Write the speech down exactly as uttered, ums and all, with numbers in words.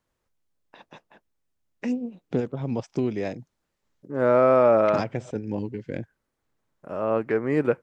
بيبقى مسطول يعني. اه. عكس الموقف يعني. اه جميلة.